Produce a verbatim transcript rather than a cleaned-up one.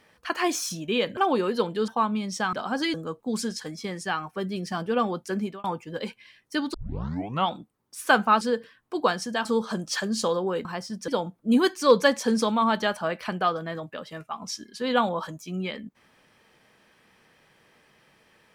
它太洗练，让我有一种就是画面上的，它是整个故事呈现上分镜上，就让我整体都让我觉得哎，这部作品有那种散发，是不管是大叔很成熟的味道，还是这种你会只有在成熟漫画家才会看到的那种表现方式，所以让我很惊艳。